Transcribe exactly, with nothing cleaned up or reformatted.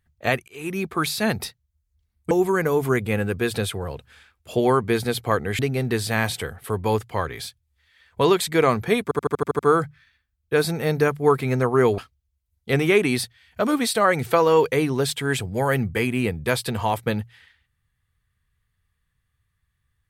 at eighty percent. Over and over again in the business world, poor business partners ending in disaster for both parties. What looks good on paper doesn't end up working in the real world. In the eighties, a movie starring fellow A-listers Warren Beatty and Dustin Hoffman